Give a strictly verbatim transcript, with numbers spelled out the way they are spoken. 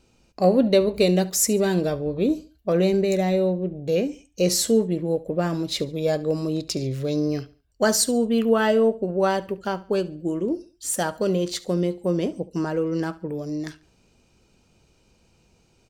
Obudde bugenda kusiiba nga bubi olw'embeera y'obudde esuubirwa okubaamu kibuyaga omuyitirivu ennyo. Wasuubirwayo okubwatuka kw'eggulu ssaako n'ekikomekome okumala olunaku lwonna.